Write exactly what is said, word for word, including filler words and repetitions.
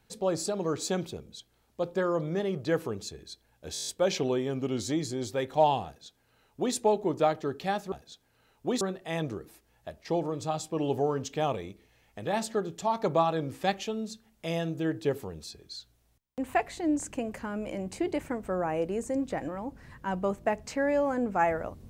display similar symptoms, but there are many differences, especially in the diseases they cause. We spoke with Doctor Catherine Andriff at Children's Hospital of Orange County and asked her to talk about infections and their differences. Infections can come in two different varieties in general, uh, both bacterial and viral.